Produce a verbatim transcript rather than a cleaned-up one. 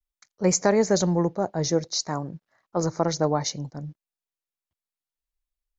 La història es desenvolupa a Georgetown, als afores de Washington.